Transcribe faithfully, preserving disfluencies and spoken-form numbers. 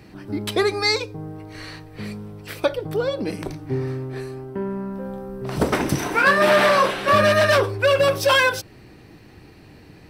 Are you kidding me? You fucking played me. No, no, no, no, no, no, no, no, no, I'm shy, I'm shy.